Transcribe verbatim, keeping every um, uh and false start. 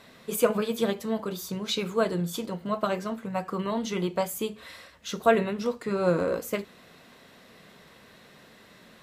et c'est envoyé directement au Colissimo chez vous à domicile. Donc moi par exemple ma commande je l'ai passée je crois le même jour que euh, celle